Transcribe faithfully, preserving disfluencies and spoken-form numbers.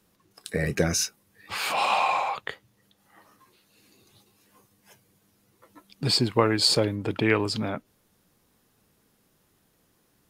Yeah, he does. Fuck. This is where he's saying the deal, isn't it?